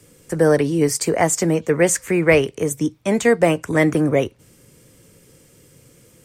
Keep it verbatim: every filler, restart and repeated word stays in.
ability used to estimate the risk-free rate is the interbank lending rate.